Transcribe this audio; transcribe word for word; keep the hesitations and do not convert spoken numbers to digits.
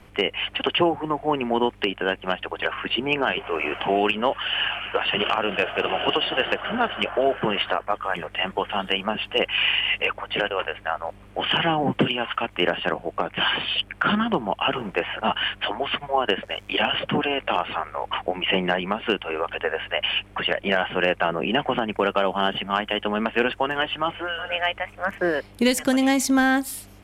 て、ちょっと調布の方に戻っていただきまして、こちら富士見街という通りの場所にあるんですけども、今年ですねくがつにオープンしたばかりの店舗さんでいまして、えー、こちらではですねあのお皿を取り扱っていらっしゃるほか、雑誌家などもあるんですが、そもそもはですねイラストレーターさんのお店になりますというわけでですね、こちらイラストレーターの稲子さんにこれからお話伺いたいと思います。よろしくお願いします。お願いいたします。よろしくお願いします。